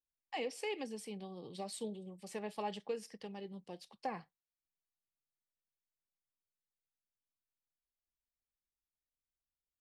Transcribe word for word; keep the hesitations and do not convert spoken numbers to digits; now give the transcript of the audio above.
Ah, eu sei, mas assim, nos assuntos, você vai falar de coisas que teu marido não pode escutar?